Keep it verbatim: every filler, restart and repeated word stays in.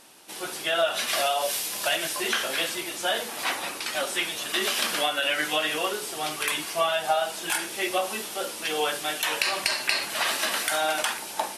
Put together our famous dish, I guess you could say. Our signature dish, the one that everybody orders, the one we try hard to keep up with, but we always make sure it's on. Uh,